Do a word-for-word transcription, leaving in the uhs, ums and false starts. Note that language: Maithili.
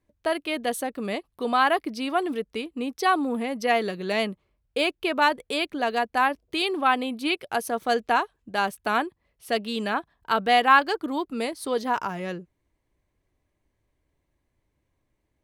सत्तर के दशक मे कुमारक जीवन वृत्ति नीचा मुँहे जाय लगलनि, एक के बाद एक लगातार तीन वाणिज्यिक असफलता 'दास्तान', 'सगीना' आ 'बैराग'क रूपमे सोझा आयल।